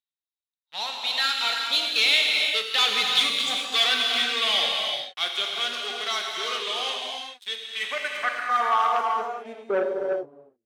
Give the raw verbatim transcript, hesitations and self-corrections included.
हम बिना अर्थिंग के एकटा विद्युत उपकरण किनलो आ जखन ओकरा जोड़लो से तेहन झटका लागत